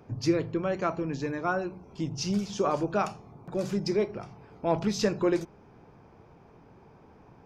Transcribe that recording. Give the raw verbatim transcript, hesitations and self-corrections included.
directement le carton général qui dit sur avocat. Conflit direct là. En plus, il y a une collègue.